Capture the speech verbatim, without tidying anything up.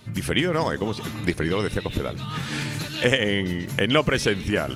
Diferido no, ¿eh? ¿Cómo se? Diferido lo decía Cospedal. En, en no presencial.